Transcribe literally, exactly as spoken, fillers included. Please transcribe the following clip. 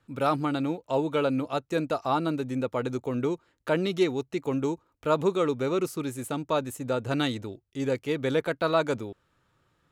ಬ್ರಾಹ್ಮಣನು ಅವುಗಳನ್ನು ಅತ್ಯಂತ ಆನಂದದಿಂದ ಪಡೆದುಕೊಂಡು ಕಣ್ಣಿಗೇ ಒತ್ತಿಕೊಂಡು ಪ್ರಭುಗಳು ಬೆವರು ಸುರಿಸಿ ಸಂಪಾದಿಸಿದ ಧನ ಇದು, ಇದಕ್ಕೆ ಬೆಲೆ ಕಟ್ಟಲಾಗದು.